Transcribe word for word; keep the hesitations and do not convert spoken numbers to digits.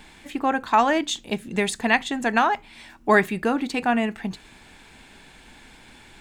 if you go to college, if there's connections or not, or if you go to take on an apprentice.